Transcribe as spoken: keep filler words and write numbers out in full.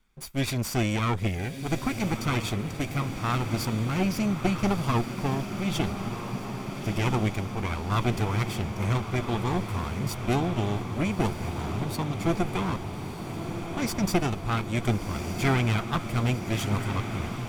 Vision C E O here with a quick invitation to become part of this amazing beacon of hope called Vision. Together we can put our love into action to help people of all kinds build or rebuild their lives on the truth of God. Please consider the part you can play during our upcoming Vision of Life.